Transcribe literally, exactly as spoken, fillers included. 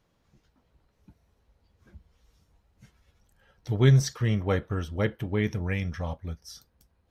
The windscreen wipers wiped away the rain droplets.